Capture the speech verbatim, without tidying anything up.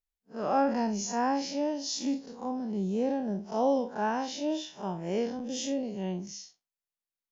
De organisaasje slút de kommende jierren in tal lokaasjes fanwegen besunnigings.